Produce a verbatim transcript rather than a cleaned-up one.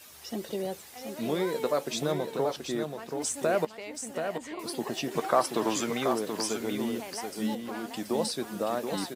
Всім привіт. Ми давай почнемо Ми, трошки давай з тебе. З тебе. Слухачі подкасту розуміли взагалі свій великий досвід, да, і